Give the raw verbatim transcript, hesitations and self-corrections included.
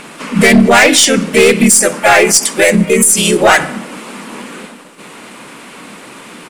then why should they be surprised when they see one?